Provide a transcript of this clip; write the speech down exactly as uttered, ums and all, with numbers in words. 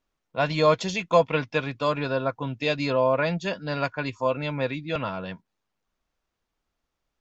La diocesi copre il territorio della contea di Orange nella California meridionale.